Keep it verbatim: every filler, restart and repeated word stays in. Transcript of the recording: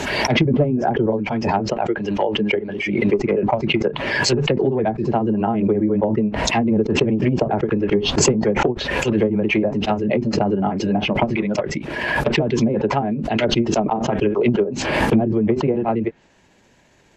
Actually been playing this active role in trying to have South Africans involved in the trade military investigated and prosecuted. So this dates all the way back to two thousand nine, where we were involved in handing over to seventy-three South Africans that were the same to had fought for the trade military back in two thousand eight and two thousand nine to the National Prosecuting Authority. But to our dismay at the time, and perhaps due to some outside political influence, the matters were investigated by the